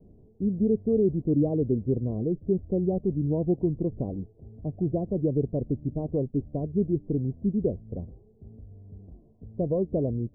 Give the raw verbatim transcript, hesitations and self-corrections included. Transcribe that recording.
Il direttore editoriale del giornale si è scagliato di nuovo contro Salis, accusata di aver partecipato al pestaggio di estremisti di destra. Stavolta la